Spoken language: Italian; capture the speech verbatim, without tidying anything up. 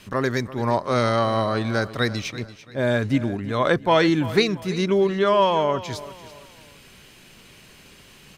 Tra le ventuno uh, il tredici eh, di luglio e poi il venti di luglio ci